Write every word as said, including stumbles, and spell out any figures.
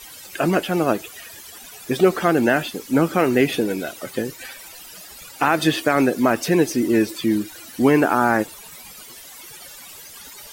I'm not trying to like, there's no condemnation, no condemnation in that, okay? I've just found that my tendency is to, when I